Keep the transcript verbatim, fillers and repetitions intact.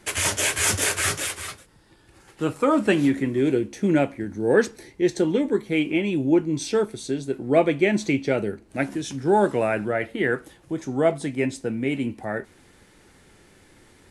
The third thing you can do to tune up your drawers is to lubricate any wooden surfaces that rub against each other, like this drawer glide right here, which rubs against the mating part.